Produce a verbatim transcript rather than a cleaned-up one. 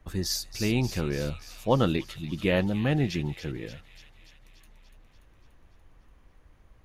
of his playing career, Fornalik began a managing career.